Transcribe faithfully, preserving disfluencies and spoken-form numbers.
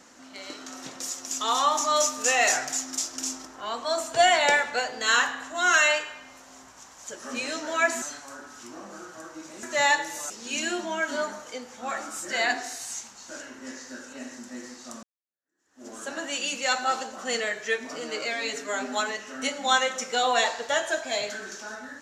Okay. Almost there. Almost there, but not quite. It's a few more steps. Few more little important steps. Some of the Easy Off Oven Cleaner dripped in the areas where I wanted, didn't want it to go at, but that's okay.